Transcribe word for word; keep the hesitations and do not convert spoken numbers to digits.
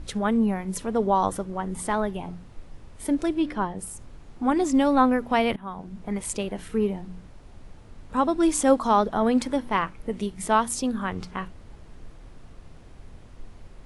one yearns for the walls of one's cell again, simply because one is no longer quite at home in a state of freedom. Probably so called owing to the fact that the exhausting hunt after